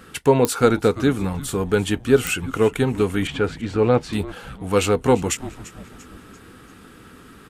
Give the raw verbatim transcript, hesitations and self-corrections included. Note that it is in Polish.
Pomoc charytatywną, co będzie pierwszym krokiem do wyjścia z izolacji, uważa proboszcz.